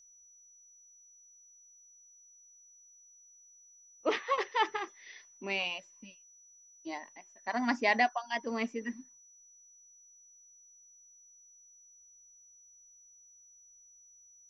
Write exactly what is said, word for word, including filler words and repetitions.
Messi. Ya, eh, sekarang masih ada apa enggak tuh Messi tuh?